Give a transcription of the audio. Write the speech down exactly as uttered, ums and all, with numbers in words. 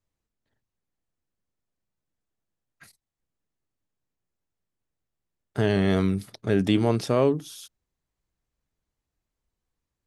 Em, el Demon Souls.